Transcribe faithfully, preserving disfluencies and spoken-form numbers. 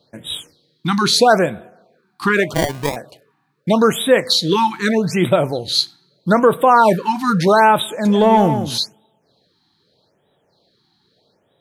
Number seven, credit card debt. Number six, low energy levels. Number five, overdrafts and loans.